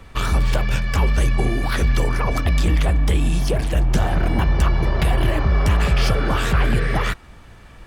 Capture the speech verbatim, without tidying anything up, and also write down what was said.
Hadab kautai uhettu rauha kilkan teijärtä tärnä pakkeretta. Solla hailla.